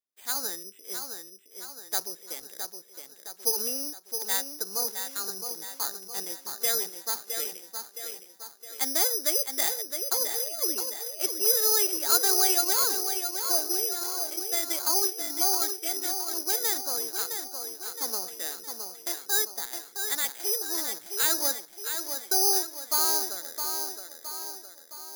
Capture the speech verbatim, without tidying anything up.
Talent is, talent is double standard. Double standard. For me, for that's me, the most that's challenging the most part, and it's part. very and frustrating. frustrating. And then they and said, then they oh, said, really? Oh, it's usually the other way around. What we know is that they always lower standards for women going up. Promotion. I heard that, and I came home. I was, I was so bothered.